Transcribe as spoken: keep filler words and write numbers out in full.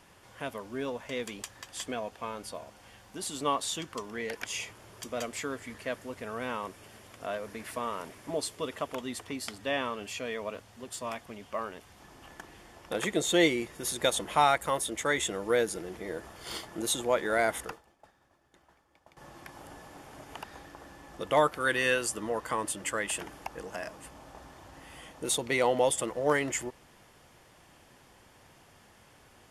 have a real heavy smell of pine salt. This is not super rich, but I'm sure if you kept looking around, uh, it would be fine. I'm going to split a couple of these pieces down and show you what it looks like when you burn it. Now, as you can see, this has got some high concentration of resin in here, and this is what you're after. The darker it is, the more concentration it'll have. This will be almost an orange